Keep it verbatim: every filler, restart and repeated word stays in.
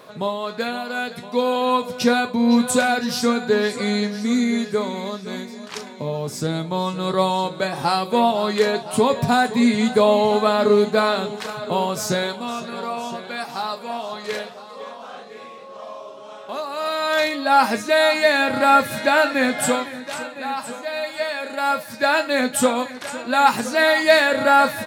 مادرت گفت کبوتر شده این میدانه، آسمان را به هوای تو پدید آوردن، آسمان را به هوای آی لحظه رفتن تو، لحظه رفتن تو، لحظه رفتن